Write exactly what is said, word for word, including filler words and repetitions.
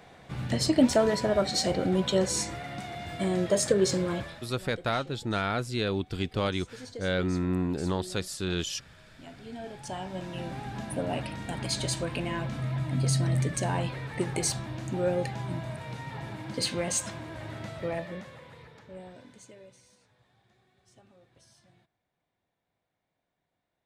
As you can tell, there's a lot of societal images. And that's the reason why. Os afetadas na Ásia, o território, um, não sei se. Yeah, do you know the time when you feel like nothing's just working out and just wanted to die, leave this world, and just rest forever? Yeah, this area is somehow represent.